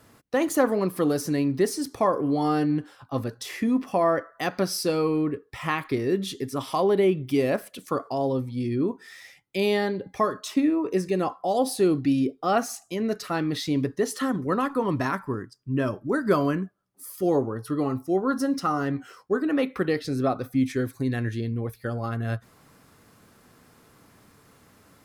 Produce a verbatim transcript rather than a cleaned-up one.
Thanks everyone for listening. This is part one of a two-part episode package. It's a holiday gift for all of you. And part two is going to also be us in the time machine, but this time we're not going backwards. No, we're going forwards. We're going forwards in time. We're going to make predictions about the future of clean energy in North Carolina.